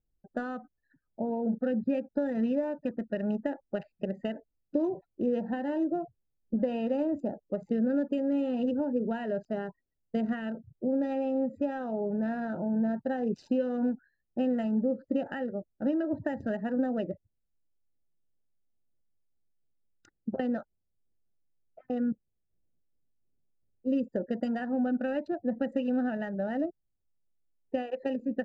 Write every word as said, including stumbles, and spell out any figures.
startup o un proyecto de vida que te permita pues crecer tú y dejar algo de herencia. Pues si uno no tiene hijos igual, o sea, dejar una herencia o una, una tradición en la industria, algo. A mí me gusta eso, dejar una huella. Bueno, em, listo, que tengas un buen provecho. Después seguimos hablando, ¿vale? Te felicito.